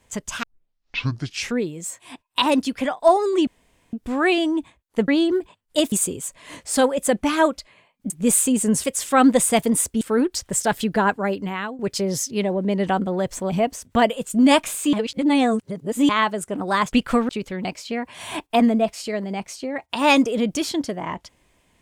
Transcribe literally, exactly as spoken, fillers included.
to attach to the trees. And you can only bring the bream if he sees. So it's about this season's fits from the seven speed fruit, the stuff you got right now, which is, you know, a minute on the lips, the hips. But it's next season. This have is going to last, be correct you through next year and the next year and the next year. And in addition to that,